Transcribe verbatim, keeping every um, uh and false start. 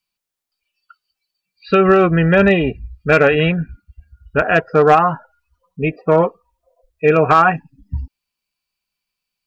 Suru Mimeni Meraim, the Etzerah, Mitzvot, Elohai.